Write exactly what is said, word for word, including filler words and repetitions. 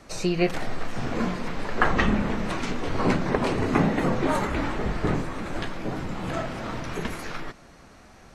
Seated.